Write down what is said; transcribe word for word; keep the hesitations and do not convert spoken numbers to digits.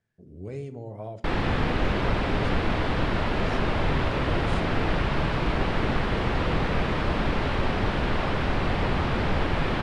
way more often.